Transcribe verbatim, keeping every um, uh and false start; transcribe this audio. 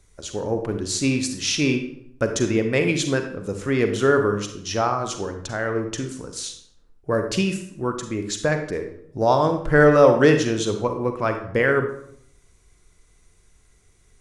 as were opened to seize the sheep, but to the amazement of the three observers, the jaws were entirely toothless. Where teeth were to be expected, long parallel ridges of what looked like bare